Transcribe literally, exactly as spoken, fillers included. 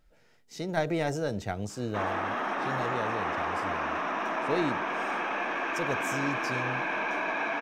新台币还是很强势啊，新台币还是很强势啊，所以这个资金